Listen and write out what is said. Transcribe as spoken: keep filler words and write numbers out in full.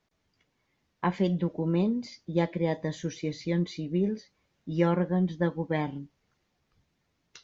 Ha fet documents i ha creat associacions civils i òrgans de govern.